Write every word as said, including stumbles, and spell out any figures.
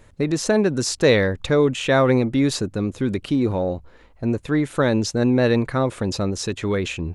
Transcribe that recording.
They descended the stair, Toad shouting abuse at them through the keyhole, and the three friends then met in conference on the situation.